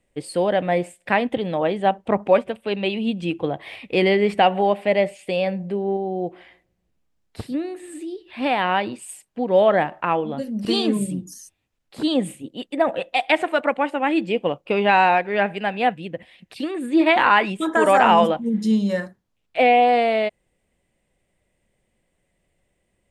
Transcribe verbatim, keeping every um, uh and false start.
professora, mas cá entre nós, a proposta foi meio ridícula. Eles estavam oferecendo quinze reais por hora aula. Meu quinze. Deus. quinze. E, e não, e- e- essa foi a proposta mais ridícula que eu já, que eu já vi na minha vida. Quinze reais por Quantas hora aulas aula. por dia? É,